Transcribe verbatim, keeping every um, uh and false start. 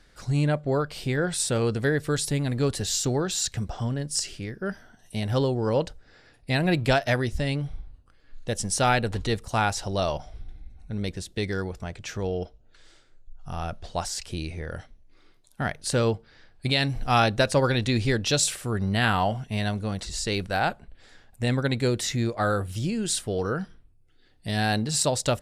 Cleanup work here. So the very first thing, I'm gonna go to source components here and hello world. And I'm gonna gut everything that's inside of the div class hello. I'm gonna make this bigger with my control uh, plus key here. All right, so again, uh, that's all we're gonna do here just for now, and I'm going to save that. Then we're gonna go to our views folder, and this is all stuff